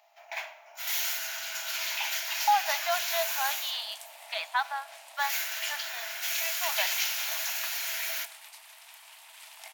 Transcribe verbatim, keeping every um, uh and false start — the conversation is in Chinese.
或者就是可以给他们分，就是居住的地点。